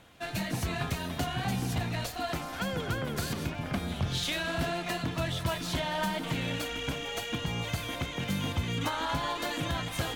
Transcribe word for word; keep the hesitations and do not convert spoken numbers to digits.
Sugar bush, what shall I do? Mama's not so